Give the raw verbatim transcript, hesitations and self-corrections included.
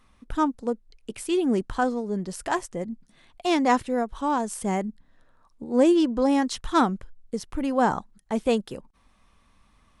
Pump looked exceedingly puzzled and disgusted, and after a pause said, "Lady Blanche Pump is pretty well, I thank you."